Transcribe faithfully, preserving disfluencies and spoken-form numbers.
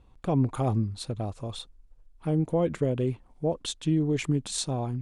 "Come, come," said Athos, "I am quite ready. What do you wish me to sign?"